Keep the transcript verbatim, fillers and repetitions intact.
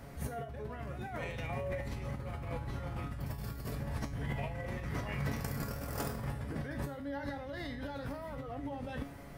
Set up perimeter. Man, all that shit block all this. All this rain. The bitch told me I gotta leave. You gotta call. I'm going back.